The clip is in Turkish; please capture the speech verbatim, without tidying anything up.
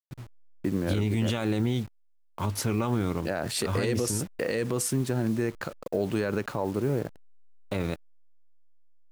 Bilmiyorum. Yeni güncellemeyi yani. Hatırlamıyorum. Ya şey E, bas, E basınca hani direkt olduğu yerde kaldırıyor ya. Evet.